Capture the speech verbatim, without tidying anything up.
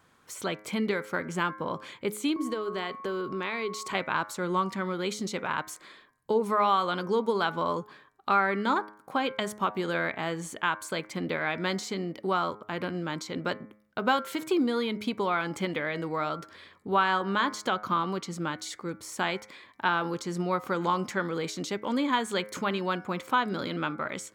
like Tinder, for example, it seems though that the marriage type apps or long-term relationship apps overall on a global level are not quite as popular as apps like Tinder. I mentioned, well, I didn't mention, but about fifty million people are on Tinder in the world, while Match dot com, which is Match Group's site, uh, which is more for long-term relationship, only has like twenty-one point five million members.